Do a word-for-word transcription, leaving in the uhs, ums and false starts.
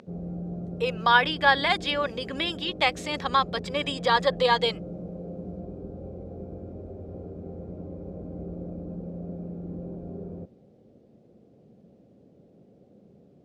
एह् माड़ी गल्ल ऐ जे ओह् निगमें गी टैक्सें थमां बचने दी इजाजत देआ दे न।